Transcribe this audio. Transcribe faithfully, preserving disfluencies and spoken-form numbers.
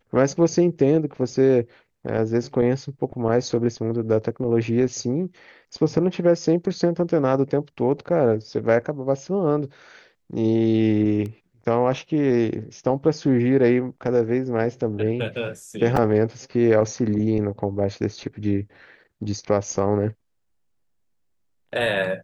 Por mais que você entenda, que você eh, às vezes conheça um pouco mais sobre esse mundo da tecnologia, assim, se você não tiver cem por cento antenado o tempo todo, cara, você vai acabar vacilando. E então eu acho que estão para surgir aí cada vez mais também Sim. ferramentas que auxiliem no combate desse tipo de, de situação, né? É.